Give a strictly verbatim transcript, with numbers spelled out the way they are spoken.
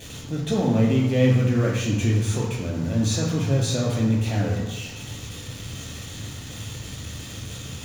The tall lady gave her direction to the footman and settled herself in the carriage.